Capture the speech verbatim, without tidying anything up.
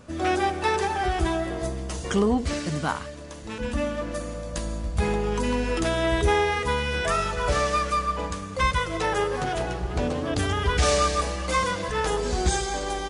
Klub dva.